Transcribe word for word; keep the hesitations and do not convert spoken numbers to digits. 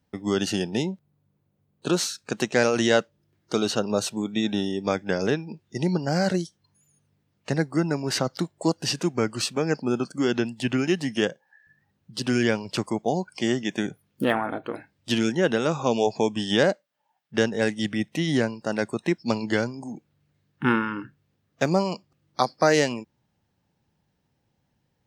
gue di sini. Terus ketika lihat tulisan Mas Budi di Magdalene, ini menarik. Karena gue nemu satu quote di situ bagus banget menurut gue, dan judulnya juga judul yang cukup oke okay, gitu. Yang mana tuh? Judulnya adalah homofobia dan L G B T yang tanda kutip mengganggu. Hmm. Emang apa yang